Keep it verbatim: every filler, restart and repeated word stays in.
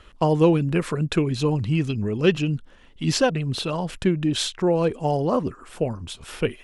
Although indifferent to his own heathen religion, he set himself to destroy all other forms of faith.